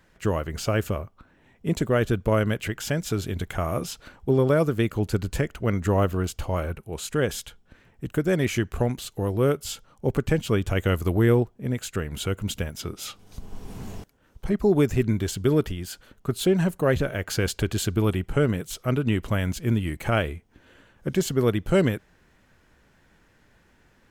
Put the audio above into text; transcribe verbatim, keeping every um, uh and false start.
Driving safer. Integrated biometric sensors into cars will allow the vehicle to detect when a driver is tired or stressed. It could then issue prompts or alerts, or potentially take over the wheel in extreme circumstances. People with hidden disabilities could soon have greater access to disability permits under new plans in the U K. A disability permit